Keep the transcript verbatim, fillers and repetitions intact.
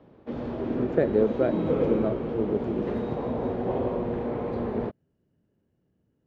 In fact, the blood should not overflow.